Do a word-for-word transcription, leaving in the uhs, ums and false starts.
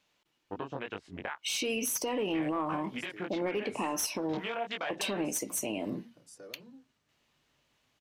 She's studying law and ready to pass her attorney's exam. Seven.